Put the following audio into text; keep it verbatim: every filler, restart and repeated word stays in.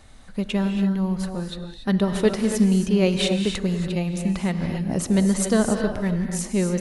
took a journey northward, and offered his mediation between James and Henry as minister of a prince who was